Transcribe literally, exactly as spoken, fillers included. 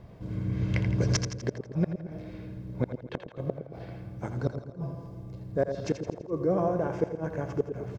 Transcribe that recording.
But God, when you talk about a God that's just a God, I feel like I've got a